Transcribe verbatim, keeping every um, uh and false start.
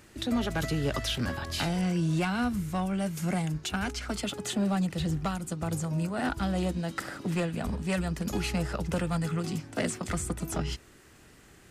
Czy może bardziej je otrzymywać? E, ja wolę wręczać, chociaż otrzymywanie też jest bardzo, bardzo miłe, ale jednak uwielbiam, uwielbiam ten uśmiech obdarowanych ludzi. To jest po prostu to coś.